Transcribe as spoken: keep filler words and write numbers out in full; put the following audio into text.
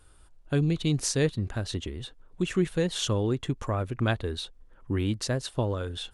omitting certain passages which refer solely to private matters, reads as follows.